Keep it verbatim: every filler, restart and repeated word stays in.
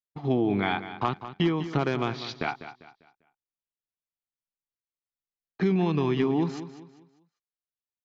報が発表されました。雲の様子